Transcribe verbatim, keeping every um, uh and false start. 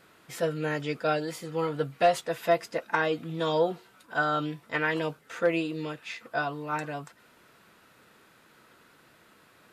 of magic. Uh, this is one of the best effects that I know, um, and I know pretty much a lot of